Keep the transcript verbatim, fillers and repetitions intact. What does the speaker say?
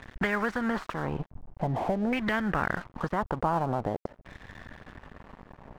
There was a mystery, and Henry Dunbar was at the bottom of it.